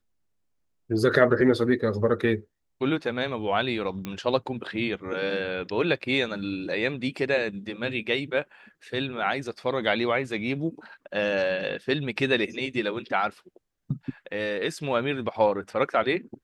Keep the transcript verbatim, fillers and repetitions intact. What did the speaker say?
ازيك يا عبد الرحيم يا صديقي، اخبارك ايه؟ كله تمام يا ابو علي، يا رب ان شاء الله تكون بخير. أه بقول لك ايه، انا الايام دي كده دماغي جايبه فيلم عايز اتفرج عليه وعايز اجيبه. أه فيلم كده لهنيدي، لو انت عارفه. أه اسمه امير البحار، اتفرجت عليه؟